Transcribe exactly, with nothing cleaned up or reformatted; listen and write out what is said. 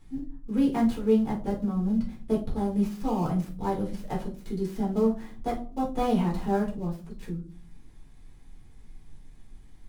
Re-entering at that moment, they plainly saw, in spite of his efforts to dissemble, that what they had heard was the truth.